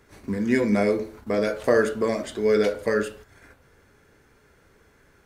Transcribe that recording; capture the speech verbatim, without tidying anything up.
I mean, you'll know by that first bunch, the way that first